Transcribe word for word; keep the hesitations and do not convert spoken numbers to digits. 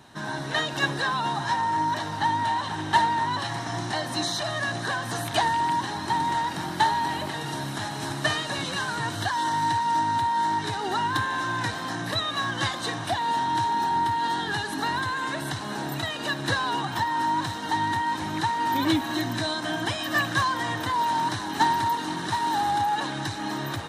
You're gonna leave it all in there.